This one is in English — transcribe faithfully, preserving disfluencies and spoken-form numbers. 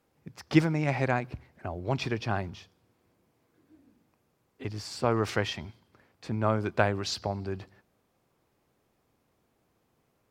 It's given me a headache and I want you to change. It is so refreshing to know that they responded